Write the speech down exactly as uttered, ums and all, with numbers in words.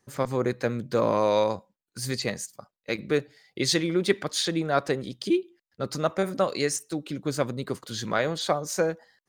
faworytem do zwycięstwa. Jakby jeżeli ludzie patrzyli na te niki, no to na pewno jest tu kilku zawodników, którzy mają szansę